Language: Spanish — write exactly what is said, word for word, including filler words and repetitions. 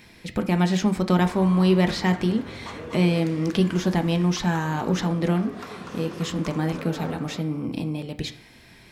Es porque además es un fotógrafo muy versátil, eh, que incluso también usa, usa un dron, eh, que es un tema del que os hablamos en, en el episodio.